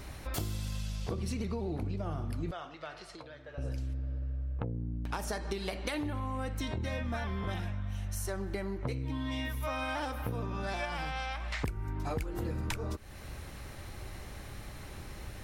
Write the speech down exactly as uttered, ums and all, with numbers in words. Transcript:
Okay, see the go. Leave him, leave him, leave him. Just say you don't enter that side. I said to let them know what to do, mama. Some of them taking me for a fool. I will look.